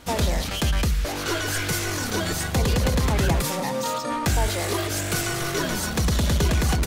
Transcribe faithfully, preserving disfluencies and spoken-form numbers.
pleasure, and even party out the rest, pleasure.